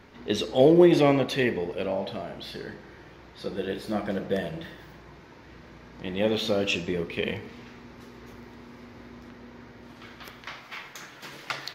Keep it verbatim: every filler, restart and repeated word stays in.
is always on the table at all times here, so that it's not going to bend. And the other side should be okay.